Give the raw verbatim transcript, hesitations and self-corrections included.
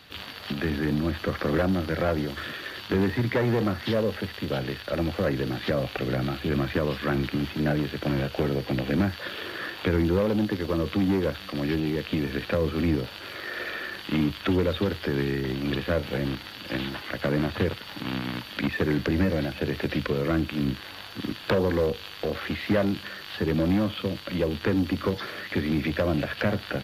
desde nuestros programas de radio, de decir que hay demasiados festivales. A lo mejor hay demasiados programas y demasiados rankings y nadie se pone de acuerdo con los demás. Pero indudablemente que cuando tú llegas, como yo llegué aquí desde Estados Unidos, y tuve la suerte de ingresar en, en la cadena SER y, y ser el primero en hacer este tipo de ranking, todo lo oficial, ceremonioso y auténtico que significaban las cartas